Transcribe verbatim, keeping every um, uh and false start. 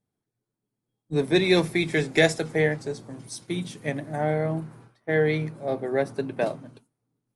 The video features guest appearances from Speech and Arnold Terry of Arrested Development.